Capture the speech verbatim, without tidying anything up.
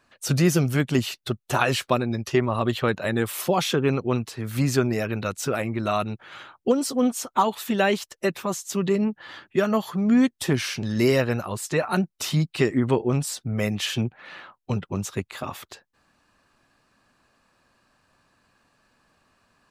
Zu diesem wirklich total spannenden Thema habe ich heute eine Forscherin und Visionärin dazu eingeladen, uns uns auch vielleicht etwas zu den ja noch mythischen Lehren aus der Antike über uns Menschen und unsere Kraft.